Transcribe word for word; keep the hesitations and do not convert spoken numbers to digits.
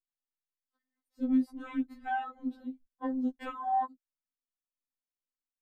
There is no candle on the dawn.